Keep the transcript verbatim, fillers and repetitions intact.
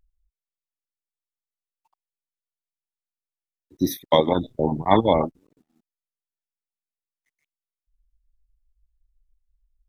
Ti sfoga, insomma. Allora,